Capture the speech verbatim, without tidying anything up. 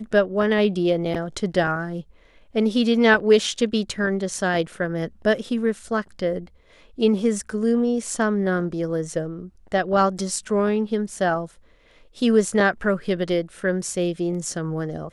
but one idea now, to die, and he did not wish to be turned aside from it, but he reflected, in his gloomy somnambulism, that while destroying himself, he was not prohibited from saving someone else.